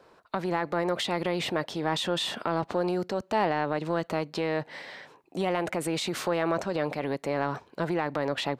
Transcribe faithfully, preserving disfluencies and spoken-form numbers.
A világbajnokságra is meghívásos alapon jutottál el, vagy volt egy jelentkezési folyamat? Hogyan kerültél a, a világbajnokság